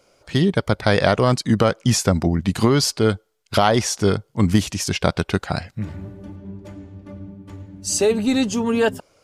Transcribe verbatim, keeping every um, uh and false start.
der Partei Erdogans, über Istanbul, die größte, reichste und wichtigste Stadt der Türkei. Sevgili Cumhuriyet